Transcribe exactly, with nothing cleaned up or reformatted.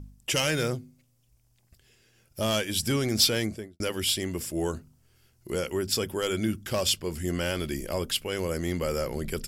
China uh, is doing and saying things never seen before, where it's like we're at a new cusp of humanity. I'll explain what I mean by that when we get